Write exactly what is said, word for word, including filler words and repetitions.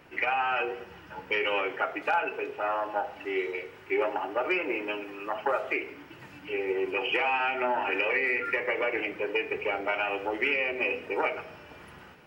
Pero el capital pensábamos que, que íbamos a andar bien y no, no fue así. Eh, los Llanos, el Oeste, acá hay varios intendentes que han ganado muy bien, este, bueno,